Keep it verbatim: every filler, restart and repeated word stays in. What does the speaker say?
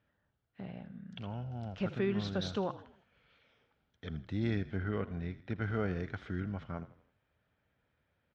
øhm, Nå, kan føles måde, for stor. Ja. Jamen det behøver den ikke. Det behøver jeg ikke at føle mig frem